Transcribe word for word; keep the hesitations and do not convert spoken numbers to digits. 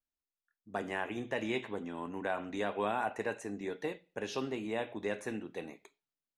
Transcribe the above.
Baina agintariek baino onura handiagoa ateratzen diote presondegia kudeatzen dutenek.